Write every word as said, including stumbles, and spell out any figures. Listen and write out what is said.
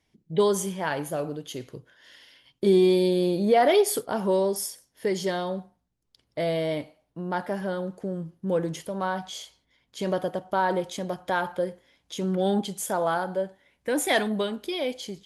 doze reais, algo do tipo. E, e era isso: arroz, feijão, é, macarrão com molho de tomate, tinha batata palha, tinha batata, tinha um monte de salada. Então, assim, era um banquete.